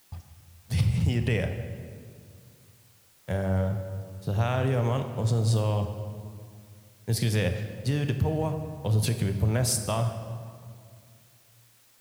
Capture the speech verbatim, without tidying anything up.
Det är ju det. Eh, så här gör man. Och sen så... Nu ska vi se. Ljud på. Och så trycker vi på nästa.